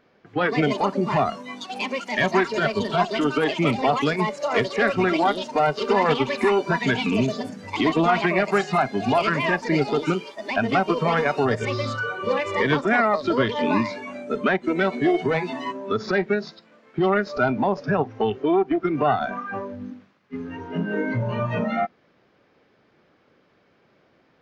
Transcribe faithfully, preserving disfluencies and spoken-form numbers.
plays an important part. Every step of pasteurization and bottling is carefully watched by scores of skilled technicians, utilizing every type of modern testing equipment and laboratory apparatus. It is their observations that make the milk you drink the safest, purest, and most healthful food you can buy.